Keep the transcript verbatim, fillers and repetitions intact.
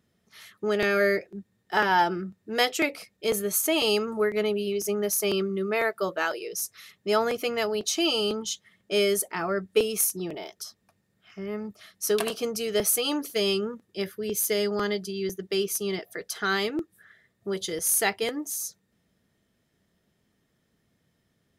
When our um, metric is the same, we're going to be using the same numerical values. The only thing that we change is our base unit. Okay? So we can do the same thing if we say wanted to use the base unit for time, which is seconds.